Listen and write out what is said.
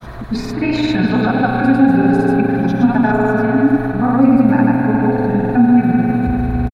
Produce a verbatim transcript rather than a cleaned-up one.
Station of the